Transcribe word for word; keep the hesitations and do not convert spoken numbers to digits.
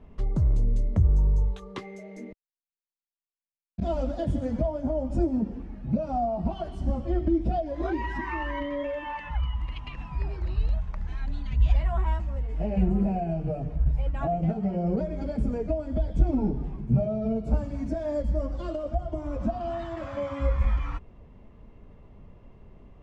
Of excellent going home to the Hearts from M B K Elite. They don't have one. And we have uh, another rating of excellent going back to the Tiny Jags from Alabama.